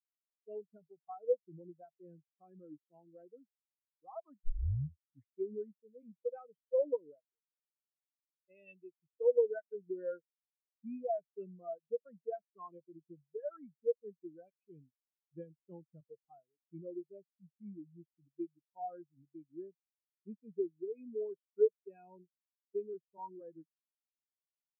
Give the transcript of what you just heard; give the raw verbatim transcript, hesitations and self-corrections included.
Stone Temple Pilots and one of that band's primary songwriters. Robert, you've seen recently, he put out a solo record. And it's a solo record where he has some uh, different guests on it, but it's a very different direction than Stone Temple Pilots. You know, with S T P, you're used to the big guitars and the big riffs. This is a way more stripped down singer-songwriter